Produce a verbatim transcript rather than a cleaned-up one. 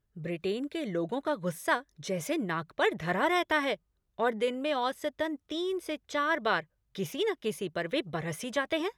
Britain के लोगों का गुस्सा जैसे नाक पर धरा रहता है और दिन में औसतन तीन से चार बार किसी न किसी पर वे बरस ही जाते हैं।